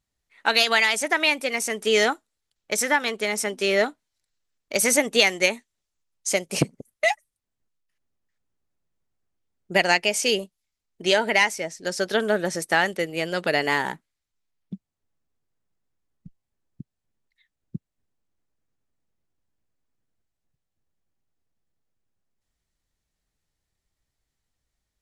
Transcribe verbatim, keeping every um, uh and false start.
Ok, bueno, ese también tiene sentido. Ese también tiene sentido. Ese se entiende. Se entiende. ¿Verdad que sí? Dios gracias. Los otros no los estaba entendiendo para nada.